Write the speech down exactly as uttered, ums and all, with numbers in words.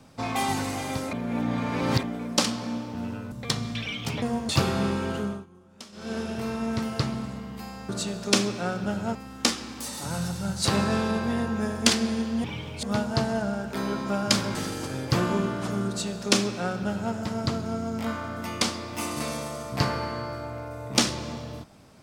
지도 않아 아마 재밌는 영화를 봐 배고프지도 않아